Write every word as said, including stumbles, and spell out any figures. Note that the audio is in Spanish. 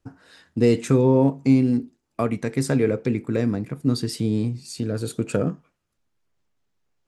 De hecho, en, ahorita que salió la película de Minecraft, no sé si, si la has escuchado.